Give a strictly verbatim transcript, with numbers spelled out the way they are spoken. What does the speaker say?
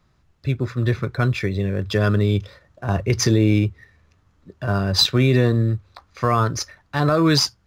people from different countries, you know, Germany, uh, Italy, uh, Sweden, France, and I was